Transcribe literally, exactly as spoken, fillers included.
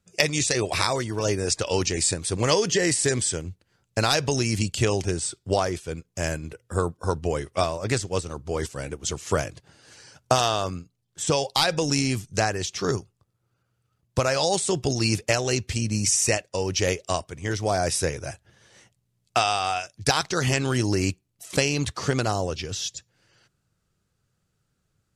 And you say, well, how are you relating this to O J Simpson? When O J Simpson, and I believe he killed his wife and, and her, her boy, well, I guess it wasn't her boyfriend, it was her friend. Um, so I believe that is true. But I also believe L A P D set O J up, and here's why I say that. Uh, Doctor Henry Lee, famed criminologist,